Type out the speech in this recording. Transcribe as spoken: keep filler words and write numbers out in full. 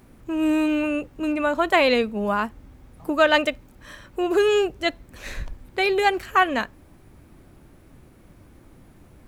มึงมึงจะมาเข้าใจเลยกูวะกูกำลังจะกูเพิ่งจะได้เลื่อนขั้นอะ